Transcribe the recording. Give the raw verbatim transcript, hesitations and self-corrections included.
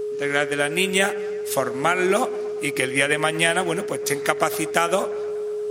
de las niñas, formarlos y que el día de mañana, bueno, pues estén capacitados